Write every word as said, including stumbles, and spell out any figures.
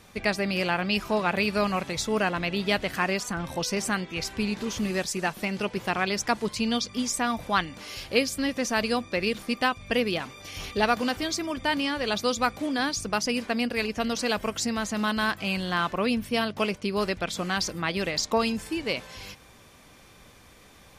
de Miguel Armijo, Garrido, Norte y Sur, Alamedilla, Tejares, San José, Santi Espíritus, Universidad Centro, Pizarrales, Capuchinos y San Juan. Es necesario pedir cita previa. La vacunación simultánea de las dos vacunas va a seguir también realizándose la próxima semana en la provincia al colectivo de personas mayores. Coincide